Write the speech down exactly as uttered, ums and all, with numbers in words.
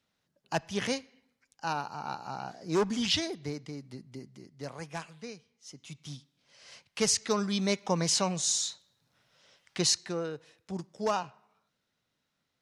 attirer à, à, et obliger de, de, de, de, de regarder cet outil. Qu'est-ce qu'on lui met comme essence? Qu'est-ce que, pourquoi